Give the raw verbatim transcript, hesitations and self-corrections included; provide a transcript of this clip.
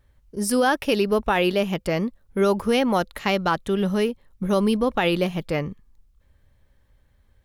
জুৱা খেলিব পাৰিলেহেঁতেন ৰঘুৱে মদ খাই বাতুল হৈ ভ্ৰমিব পাৰিলেহেঁতেন